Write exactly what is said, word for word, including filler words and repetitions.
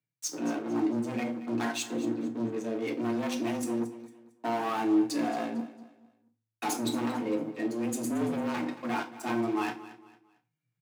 äh, wenn man in direkten Kontakt steht und nicht nur vis-à-vis immer sehr schnell sind. Und äh, das muss man ablegen. Denn du willst es nur vermeiden. Oder sagen wir mal,